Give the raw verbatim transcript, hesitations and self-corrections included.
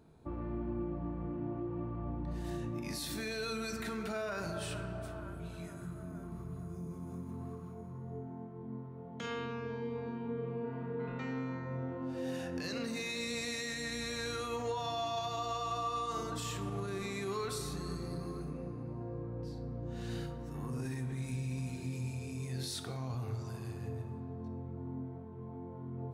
He's filled with compassion for you. And he'll wash away your sins, though they be as scarlet.